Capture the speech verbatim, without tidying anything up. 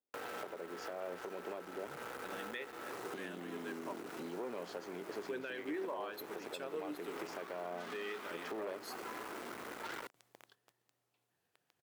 para que esa de forma automática. And I met at the boundary of their property. Y bueno, o sea, eso significa when they realised what each other was doing, there they embraced.